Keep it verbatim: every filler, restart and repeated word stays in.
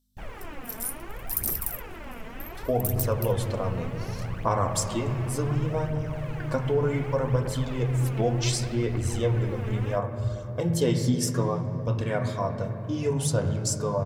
Помнить, с одной стороны, арабские завоевания, которые поработили в том числе земли, например, Антиохийского патриархата и Иерусалимского